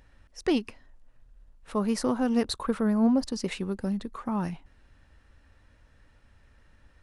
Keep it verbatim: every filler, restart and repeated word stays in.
"Speak," for he saw her lips quivering almost as if she were going to cry.